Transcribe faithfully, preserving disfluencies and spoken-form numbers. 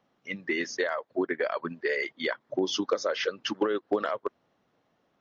inda ya tsaya ko daga abin da ya iya ko su kasashen turai ko na Afirka